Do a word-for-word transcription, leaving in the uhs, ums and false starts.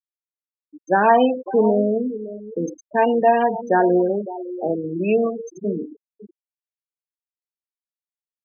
Zai Kuning, Iskandar Jalil, and Liu Si.